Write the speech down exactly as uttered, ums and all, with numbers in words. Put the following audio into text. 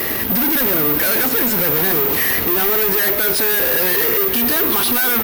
দ্রুত কেন কাছে কাছে থাকবে। হ্যাঁ আমার যে একটা হচ্ছে কিতে মাসলা